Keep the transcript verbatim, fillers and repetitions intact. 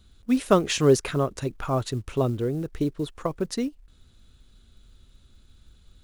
We functionaries cannot take part in plundering the people's property.